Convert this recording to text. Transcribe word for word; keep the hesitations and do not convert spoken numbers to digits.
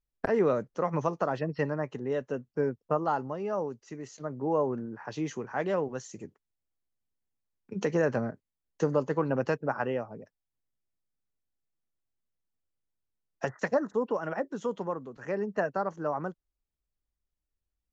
ايوه، تروح مفلتر عشان سنانك اللي هي تت- تطلع الميه وتسيب السمك جوه والحشيش والحاجه وبس كده. انت كده تمام. تفضل تاكل نباتات بحريه وحاجات. تخيل صوته، انا بحب صوته برضه. تخيل انت تعرف لو عملت